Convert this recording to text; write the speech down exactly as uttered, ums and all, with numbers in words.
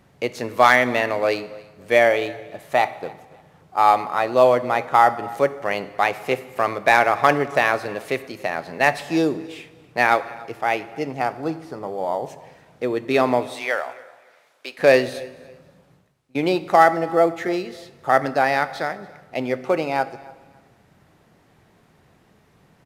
It's environmentally very effective. Um, I lowered my carbon footprint by from about one hundred thousand to fifty thousand. That's huge. Now, if I didn't have leaks in the walls, it would be almost zero. Because you need carbon to grow trees, carbon dioxide, and you're putting out the